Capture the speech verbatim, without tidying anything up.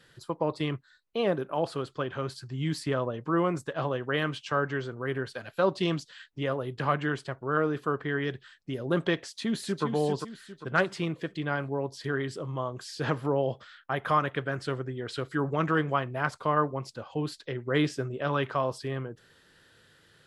his football team, and it also has played host to the U C L A Bruins, the L A Rams, Chargers, and Raiders N F L teams, the L A Dodgers temporarily for a period, the Olympics, two Super two Bowls, Super, Super the nineteen fifty-nine World Series, among several iconic events over the years. So if you're wondering why NASCAR wants to host a race in the L A Coliseum, it's